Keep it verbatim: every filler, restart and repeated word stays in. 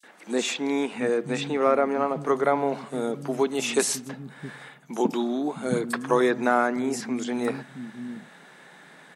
Dnešní, dnešní vláda měla na programu původně šest bodů k projednání. Samozřejmě